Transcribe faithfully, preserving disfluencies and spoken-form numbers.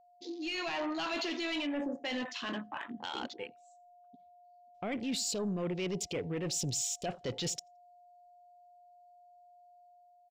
you. I love what you're doing, and this has been a ton of fun. Oh, thanks. Aren't you so motivated to get rid of some stuff that just